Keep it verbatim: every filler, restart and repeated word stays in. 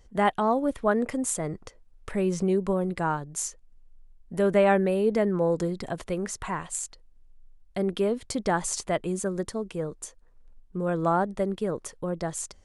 that all with one consent praise newborn gods, though they are made and molded of things past, and give to dust that is a little guilt more laud than guilt or dust.